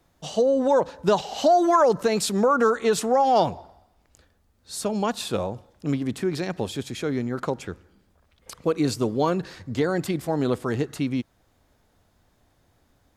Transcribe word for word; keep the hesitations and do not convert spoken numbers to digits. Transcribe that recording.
The whole world, the whole world thinks murder is wrong. So much so, let me give you two examples just to show you in your culture. What is the one guaranteed formula for a hit T V?